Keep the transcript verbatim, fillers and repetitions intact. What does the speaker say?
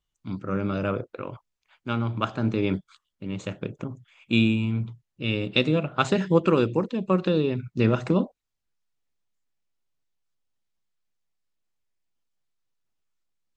un problema grave, pero no, no, bastante bien en ese aspecto. Y eh, Edgar, ¿haces otro deporte aparte de, de básquetbol?